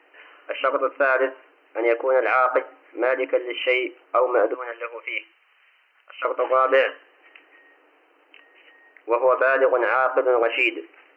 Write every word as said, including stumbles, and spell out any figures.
الشرط الثالث أن يكون العاقد مالكا للشيء أو مأذونا له فيه. الشرط الرابع وهو بالغ عاقل رشيد.